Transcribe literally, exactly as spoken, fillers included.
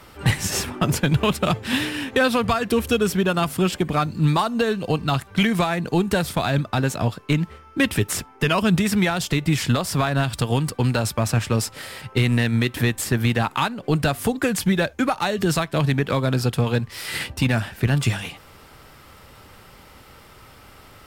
Es ist Wahnsinn, oder? Ja, schon bald duftet es wieder nach frisch gebrannten Mandeln und nach Glühwein und das vor allem alles auch in Mitwitz. Denn auch in diesem Jahr steht die Schlossweihnacht rund um das Wasserschloss in Mitwitz wieder an und da funkelt es wieder überall, das sagt auch die Mitorganisatorin Tina Vilangieri.